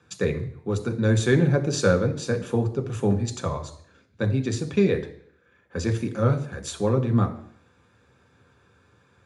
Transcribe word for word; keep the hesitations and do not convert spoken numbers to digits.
thing was that no sooner had the servant set forth to perform his task than he disappeared, as if the earth had swallowed him up.